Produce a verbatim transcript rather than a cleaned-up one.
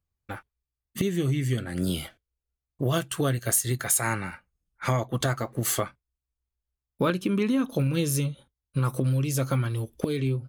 Vivyo hivyo na nyie. Watu walikasirika sana, hawakutaka kufa. Walikimbilia kwa mwezi na kumuuliza kama ni ukweli